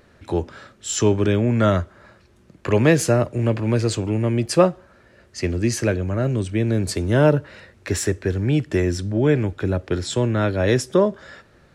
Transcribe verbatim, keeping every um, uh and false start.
sobre una promesa, una promesa sobre una mitzvah. Si nos dice la Gemara, nos viene a enseñar que se permite, es bueno que la persona haga esto,